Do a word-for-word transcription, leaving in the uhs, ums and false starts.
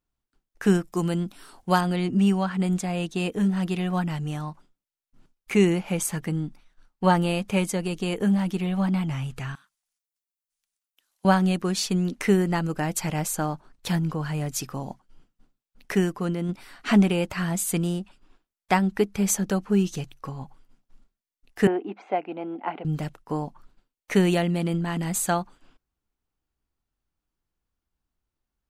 그 꿈은 왕을 미워하는 자에게 응하기를 원하며 그 해석은 왕의 대적에게 응하기를 원하나이다. 왕의 보신 그 나무가 자라서 견고하여지고 그 고는 하늘에 닿았으니 땅 끝에서도 보이겠고 그 잎사귀는 아름답고 그 열매는 많아서